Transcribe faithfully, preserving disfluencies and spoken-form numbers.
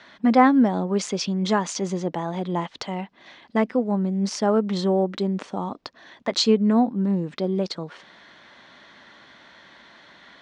Madame Mille was sitting just as Isabelle had left her, like a woman so absorbed in thought that she had not moved a little.